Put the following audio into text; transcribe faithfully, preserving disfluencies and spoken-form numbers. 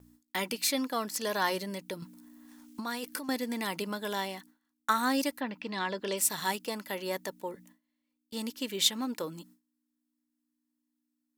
Addiction councillor ആയിരുന്നിട്ടും മയക്കുമരുന്നിന് അടിമകളായ ആയിരക്കണക്കിന് ആളുകളെ സഹായിക്കാൻ കഴിയാത്തപ്പോൾ എനിക്ക് വിഷമം തോന്നി.